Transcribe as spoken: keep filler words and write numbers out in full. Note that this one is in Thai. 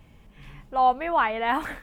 รอไม่ไหวแล้ว